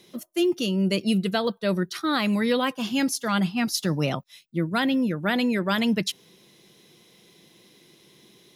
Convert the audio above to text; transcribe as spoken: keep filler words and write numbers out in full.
of thinking that you've developed over time where you're like a hamster on a hamster wheel. You're running, you're running, you're running, but